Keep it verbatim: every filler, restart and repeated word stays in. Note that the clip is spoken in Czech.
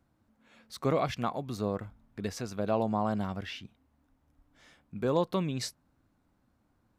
skoro až na obzor, kde se zvedalo malé návrší. Bylo to místo